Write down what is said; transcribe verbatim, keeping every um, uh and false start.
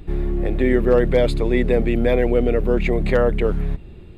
and do your very best to lead them, be men and women of virtue and character.